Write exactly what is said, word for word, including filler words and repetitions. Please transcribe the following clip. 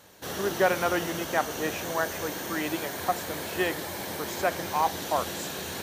Here we've got another unique application. We're actually creating a custom jig for second op parts.